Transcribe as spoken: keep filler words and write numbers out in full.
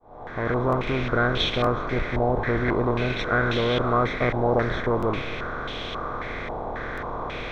Horizontal branch stars with more heavy elements and lower mass are more unstable.